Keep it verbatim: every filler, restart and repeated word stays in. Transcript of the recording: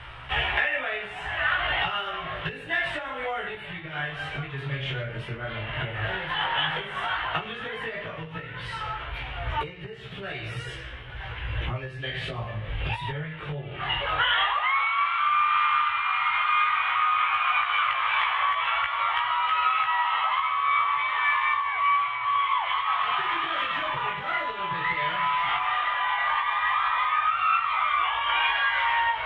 Anyways, um, this next song we want to do for you guys, let me just make sure I just remember. Yeah. I'm just going to say a couple things. In this place, on this next song, it's very cold.